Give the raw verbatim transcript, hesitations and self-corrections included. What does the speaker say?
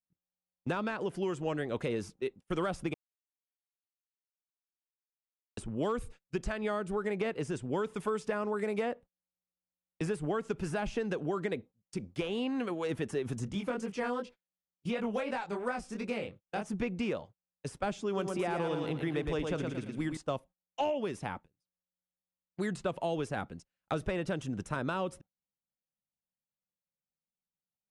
Now Matt LaFleur is wondering, okay, is it, for the rest of the game, is this worth the ten yards we're going to get? Is this worth the first down we're going to get? Is this worth the possession that we're going to to gain if it's, if it's a defensive challenge? He had to weigh that the rest of the game. That's a big deal, especially when, when Seattle, Seattle and, and Green Bay play each other because, because weird stuff always happens. Weird stuff always happens. I was paying attention to the timeouts,